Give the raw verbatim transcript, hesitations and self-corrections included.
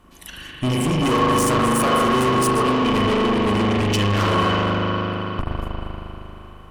Il video è stato infatti reso disponibile nell'ultimo video di gennaio.